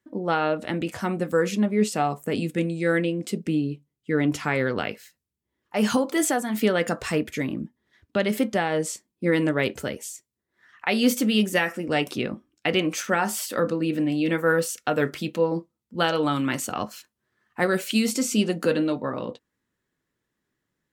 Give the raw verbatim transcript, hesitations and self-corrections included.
love, and become the version of yourself that you've been yearning to be your entire life. I hope this doesn't feel like a pipe dream, but if it does, you're in the right place. I used to be exactly like you. I didn't trust or believe in the universe, other people, let alone myself. I refused to see the good in the world.